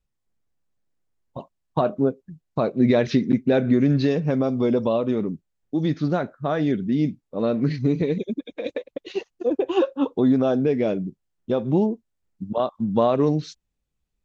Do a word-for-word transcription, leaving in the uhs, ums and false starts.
Fa- Farklı farklı gerçeklikler görünce hemen böyle bağırıyorum. Bu bir tuzak. Hayır değil falan. Oyun haline geldi. Ya bu va varoluş